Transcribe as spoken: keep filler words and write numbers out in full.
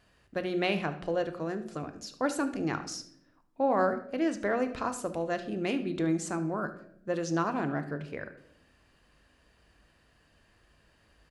but he may have political influence or something else. Or it is barely possible that he may be doing some work that is not on record here.